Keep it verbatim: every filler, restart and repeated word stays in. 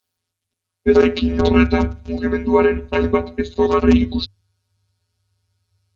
Eraikin horretan mugimenduaren hainbat ezaugarri ikusten dira.